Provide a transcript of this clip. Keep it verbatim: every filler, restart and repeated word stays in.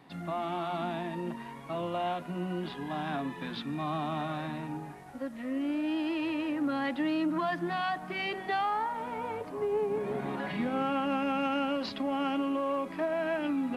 Fine, Aladdin's lamp is mine. The dream I dreamed was not denied me. Just one look and